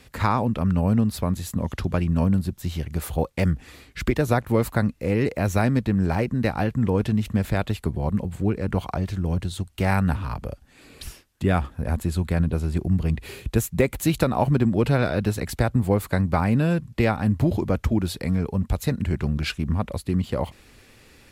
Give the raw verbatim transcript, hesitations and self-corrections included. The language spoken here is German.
K. und am neunundzwanzigsten Oktober die neunundsiebzigjährige Frau M. Später sagt Wolfgang L., er sei mit dem Leiden der alten Leute nicht mehr fertig geworden, obwohl er doch alte Leute so gerne habe. Ja, er hat sie so gerne, dass er sie umbringt. Das deckt sich dann auch mit dem Urteil des Experten Wolfgang Beine, der ein Buch über Todesengel und Patiententötungen geschrieben hat, aus dem ich ja auch